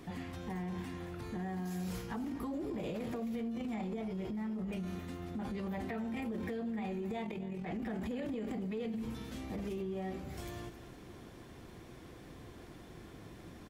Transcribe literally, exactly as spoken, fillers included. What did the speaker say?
à, à, ấm cúng để tôn vinh cái ngày gia đình Việt Nam của mình. Mặc dù là trong cái bữa cơm này thì gia đình thì vẫn còn thiếu nhiều thành viên, bởi vì